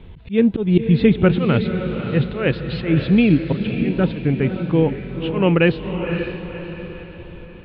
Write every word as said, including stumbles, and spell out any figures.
ciento dieciséis personas, esto es seis mil ochocientos setenta y cinco son hombres